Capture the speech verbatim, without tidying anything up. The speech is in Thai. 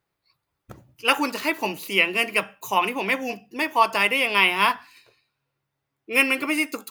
แล้วคุณจะให้ผมเสียเงินกับของที่ผมไม่ภูมิ ไม่พอใจได้ยังไงครับ? เงินมันก็ไม่ใช่ ถูก